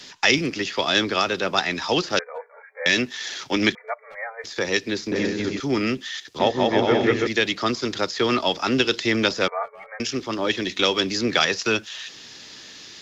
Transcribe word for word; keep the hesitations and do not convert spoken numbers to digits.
eigentlich vor allem gerade dabei, einen Haushalt aufzustellen und mit knappen Mehrheitsverhältnissen, die sie tun, brauchen wir wirklich wieder die Konzentration auf andere Themen. Das erwarten die Menschen von euch und ich glaube, in diesem Geiste